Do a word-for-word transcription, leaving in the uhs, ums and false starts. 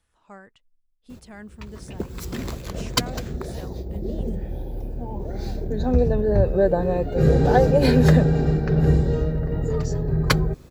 heart, he turned from the sight and shrouded himself beneath it. 어, 우리 성균 냄새 왜 나냐 했더니 딸기 냄새.